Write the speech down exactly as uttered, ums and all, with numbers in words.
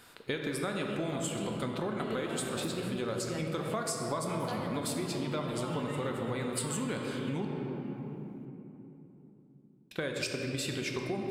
Это издание полностью подконтрольно правительству Российской Федерации. Интерфакс возможно, но в свете недавних законов РФ о военной цензуре, ну, считаете, что би би си точка ком